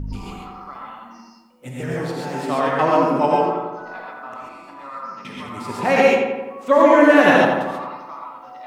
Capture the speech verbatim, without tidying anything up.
And there was this Ellen Paul. He says, hey, throw your net out.